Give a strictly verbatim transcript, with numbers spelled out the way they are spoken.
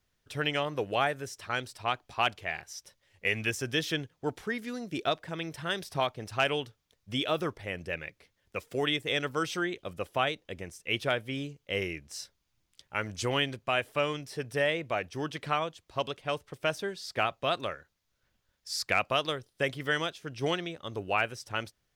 Turning on the Why This Times Talk podcast. In this edition, we're previewing the upcoming Times Talk entitled The Other Pandemic, the fortieth anniversary of the fight against H I V AIDS. I'm joined by phone today by Georgia College Public Health Professor Scott Butler. Scott Butler, thank you very much for joining me on the Why This Times.